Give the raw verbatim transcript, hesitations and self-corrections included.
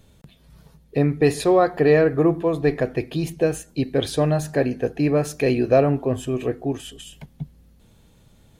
Empezó a crear grupos de catequistas y personas caritativas que ayudaron con sus recursos.